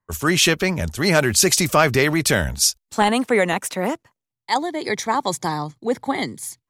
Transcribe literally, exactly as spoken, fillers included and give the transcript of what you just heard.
for free shipping and three sixty-five day returns. Planning for your next trip? Elevate your travel style with Quince.